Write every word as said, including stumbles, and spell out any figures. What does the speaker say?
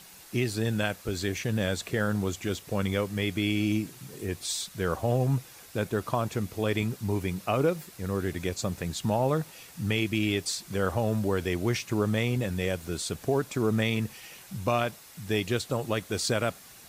is in that position, as Karen was just pointing out. Maybe it's their home that they're contemplating moving out of in order to get something smaller. Maybe it's their home where they wish to remain and they have the support to remain, but they just don't like the setup